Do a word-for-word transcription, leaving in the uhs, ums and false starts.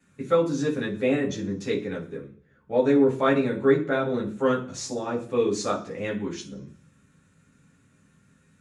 They felt as if an advantage had been taken of them. While they were fighting a great battle in front, a sly foe sought to ambush them.